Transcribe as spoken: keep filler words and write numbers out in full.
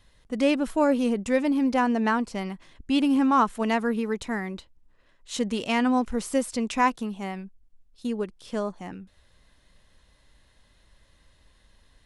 The day before he had driven him down the mountain, beating him off whenever he returned. Should the animal persist in tracking him, he would kill him.